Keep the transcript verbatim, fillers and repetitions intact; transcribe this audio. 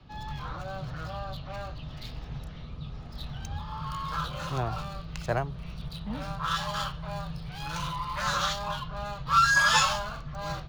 Nah, seram. Hmm?